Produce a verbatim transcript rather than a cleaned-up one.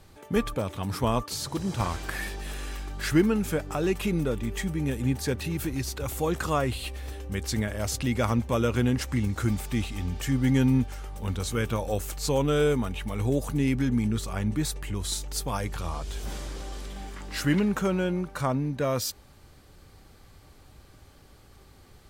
Mit Bertram Schwarz, guten Tag. Schwimmen für alle Kinder, die Tübinger Initiative ist erfolgreich. Metzinger Erstliga-Handballerinnen spielen künftig in Tübingen und das Wetter oft Sonne, manchmal Hochnebel, minus ein bis plus zwei Grad. Schwimmen können kann das